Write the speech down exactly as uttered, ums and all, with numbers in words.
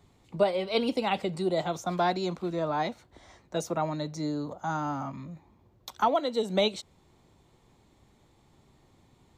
But if anything I could do to help somebody improve their life, that's what I want to do. Um, I want to just make